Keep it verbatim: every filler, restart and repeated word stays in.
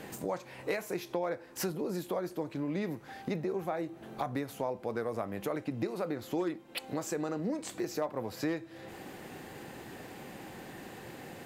forte. Essa história, essas duas histórias estão aqui no livro e Deus vai abençoá-lo poderosamente. Olha, que Deus abençoe, uma semana muito especial para você.